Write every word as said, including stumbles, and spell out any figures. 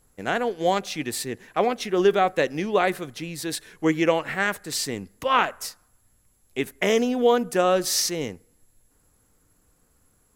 And I don't want you to sin. I want you to live out that new life of Jesus where you don't have to sin. But if anyone does sin,